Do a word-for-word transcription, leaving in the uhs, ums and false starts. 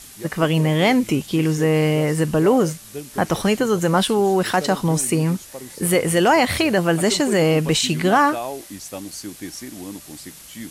זה כבר אינרנטי, כאילו זה, זה בלוז. התוכנית הזאת זה משהו אחד שאנחנו עושים. זה, זה לא היחיד, אבל זה שזה בשגרה,